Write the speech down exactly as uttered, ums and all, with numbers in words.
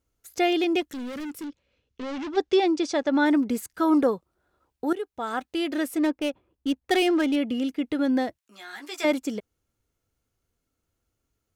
സ്റ്റൈലിൻറെ ക്ലിയറൻസിൽ എഴുപത്തിയഞ്ച് ശതമാനം ഡിസ്കൗണ്ടോ! ഒരു പാർട്ടി ഡ്രസ്സിനൊക്കെ ഇത്രയും വലിയ ഡീൽ കിട്ടുമെന്ന് ഞാൻ വിചാരിച്ചില്ല.